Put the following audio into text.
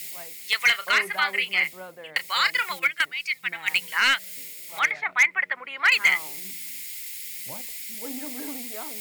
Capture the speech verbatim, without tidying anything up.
எவ்வளவு காசு வாங்குறீங்க? இந்த பாத்ரூம் ஒழுங்கா மெயின்டைன் பண்ண மாட்டீங்களா? மனுஷன் பயன்படுத்த முடியுமா இத?